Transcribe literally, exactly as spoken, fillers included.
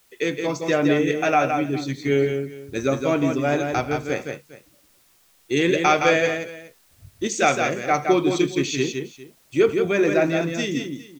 est consterné à la vue de ce que les enfants d'Israël avaient fait. Il avait, il savait qu'à cause de ce péché, Dieu pouvait les anéantir.